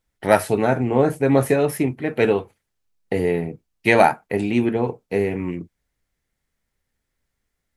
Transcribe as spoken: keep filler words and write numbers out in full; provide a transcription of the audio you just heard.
razonar no es demasiado simple, pero eh, ¿qué va? El libro em,